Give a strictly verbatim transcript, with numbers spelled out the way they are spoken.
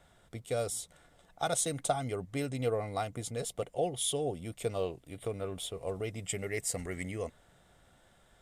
because at the same time you're building your online business, but also you can you can also already generate some revenue.